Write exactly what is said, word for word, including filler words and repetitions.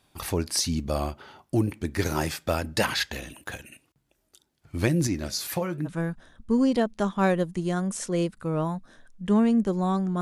nachvollziehbar und begreifbar darstellen können. Wenn Sie das folgende buoyed up the heart of the young slave girl during the long